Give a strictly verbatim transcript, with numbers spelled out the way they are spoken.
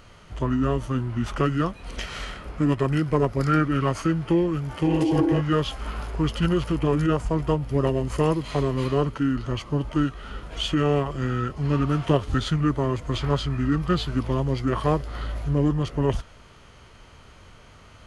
actualidad en Vizcaya, pero también para poner el acento en todas aquellas cuestiones que todavía faltan por avanzar para lograr que el transporte sea eh, un elemento accesible para las personas invidentes y que podamos viajar y movernos por las